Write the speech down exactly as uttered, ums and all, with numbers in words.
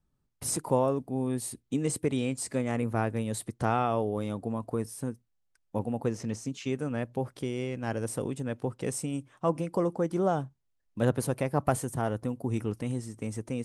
psicólogos inexperientes ganharem vaga em hospital ou em alguma coisa, alguma coisa assim nesse sentido, né? Porque na área da saúde, né? Porque assim, alguém colocou ele lá. Mas a pessoa que é capacitada, tem um currículo, tem resistência, tem